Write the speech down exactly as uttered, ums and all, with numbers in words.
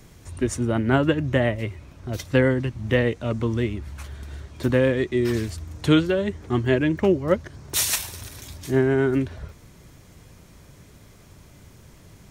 This is another day, a third day I believe. Today is Tuesday, I'm heading to work, and